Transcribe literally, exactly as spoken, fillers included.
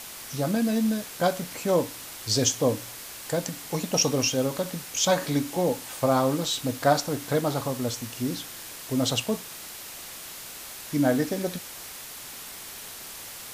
για μένα είναι κάτι πιο ζεστό. Κάτι όχι τόσο δροσερό, κάτι σαν γλυκό φράουλας με κάστρα και κρέμα ζαχαροπλαστικής, που να σας πω την αλήθεια είναι ότι